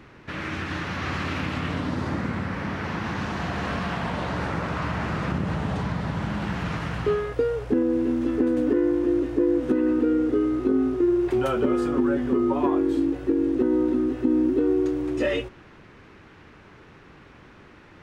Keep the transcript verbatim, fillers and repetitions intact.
No, no, it's in a regular box. Okay.